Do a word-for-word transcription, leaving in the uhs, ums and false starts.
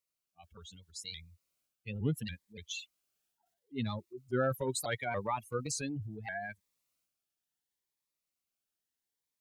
uh, person overseeing Halo Infinite, which, you know, there are folks like uh, Rod Ferguson who have